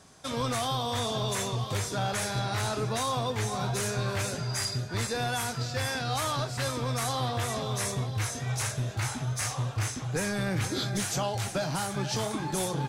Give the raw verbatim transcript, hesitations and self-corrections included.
مونا پسر ارباب اومده میدرخشه آسمونا میچاپ به هم چون دور